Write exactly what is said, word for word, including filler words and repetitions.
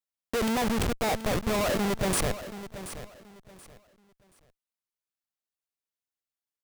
then never forget that you're in the desert.